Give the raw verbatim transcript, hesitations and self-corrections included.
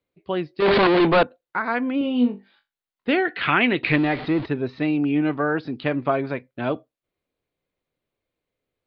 place differently, but I mean, they're kind of connected to the same universe. And Kevin Feige's like, nope.